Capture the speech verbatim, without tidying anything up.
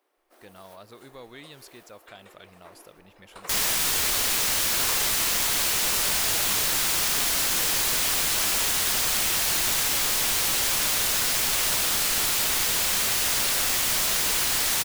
Genau, also über Williams geht es auf keinen Fall hinaus, da bin ich mir schon sicher.